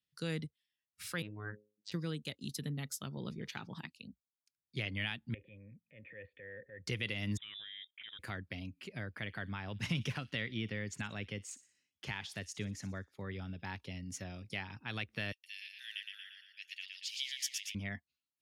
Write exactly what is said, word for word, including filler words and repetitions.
good framework to really get you to the next level of your travel hacking. Yeah, and you're not making interest or, or dividends card bank or credit card mile bank out there either. It's not like it's cash that's doing some work for you on the back end. So yeah, I like the methodology you're explaining here.